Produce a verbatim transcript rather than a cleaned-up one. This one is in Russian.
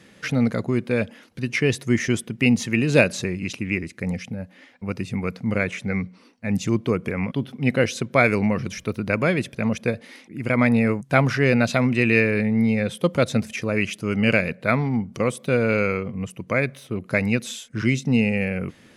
на какую-то предшествующую ступень цивилизации, если верить, конечно, вот этим вот мрачным антиутопиям. Тут, мне кажется, Павел может что-то добавить, потому что и в романе там же на самом деле не сто процентов человечества умирает, там просто наступает конец жизни.